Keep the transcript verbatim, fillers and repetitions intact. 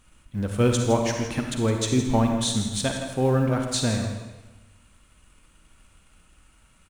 In the first watch we kept away two points and set the fore and aft sail.